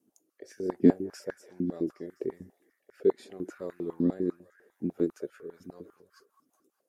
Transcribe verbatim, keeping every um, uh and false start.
It is again set in Malgudi, a fictional town where Ryan invented for his novels.